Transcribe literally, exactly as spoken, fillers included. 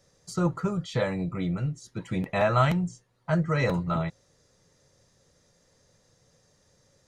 Also code-sharing agreements between airlines and rail lines.